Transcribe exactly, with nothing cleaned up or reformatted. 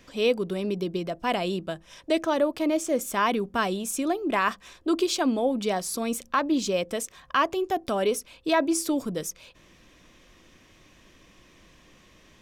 Rego, do M D B da Paraíba, declarou que é necessário o país se lembrar do que chamou de ações abjetas, atentatórias e absurdas